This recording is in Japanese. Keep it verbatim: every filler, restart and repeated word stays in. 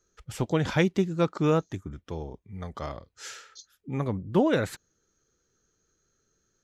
そこにハイテクが加わってくると、なんか、なんかどうやら